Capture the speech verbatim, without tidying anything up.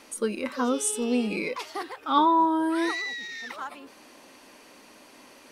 Sweet, how sweet. Oh.